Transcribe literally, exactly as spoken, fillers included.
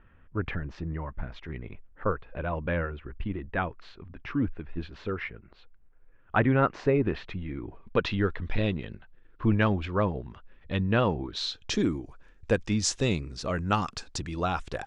returned Signor Pastrini, hurt at Albert's repeated doubts of the truth of his assertions. "I do not say this to you, but to your companion, who knows Rome, and knows, too, that these things are not to be laughed at.